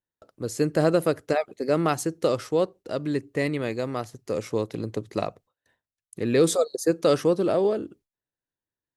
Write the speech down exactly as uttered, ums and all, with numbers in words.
بس انت هدفك تع- تجمع ست اشواط قبل التاني ما يجمع ست اشواط اللي انت بتلعبه. اللي يوصل لست اشواط الاول